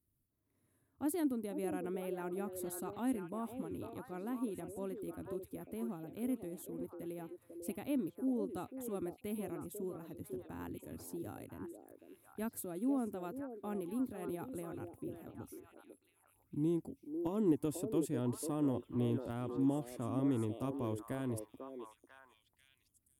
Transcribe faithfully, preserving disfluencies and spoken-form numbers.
Asiantuntijavieraana meillä on jaksossa Airin Bahmani, joka on Lähi-idän politiikan tutkija, T H L:n erityissuunnittelija, sekä Emmi Kulta, Suomen Teheranin suurlähetystön päällikön sijainen. Jaksoa juontavat Anni Lindgren ja Leonard Wilhelmus. Niin kuin Anni tuossa tosiaan sanoi, niin tämä Mahsa Aminin tapaus käynnisti